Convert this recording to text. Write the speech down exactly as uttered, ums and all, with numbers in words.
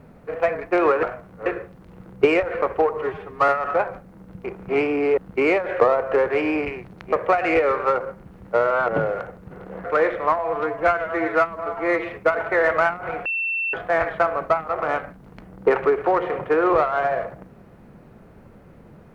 Anything to do with it. He is for Fortress America. He, he, he is, but uh, he, he has plenty of uh, uh, place, and long as we got these obligations, got to carry them out, and he understands something about them, and if we force him to, I...